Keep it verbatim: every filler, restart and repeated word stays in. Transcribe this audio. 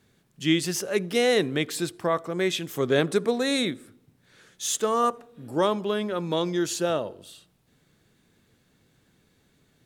Jesus again makes this proclamation for them to believe. Stop grumbling among yourselves.